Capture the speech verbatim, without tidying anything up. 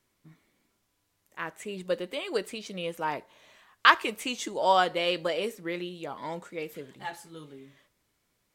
I teach. But the thing with teaching is like, I can teach you all day, but it's really your own creativity. Absolutely.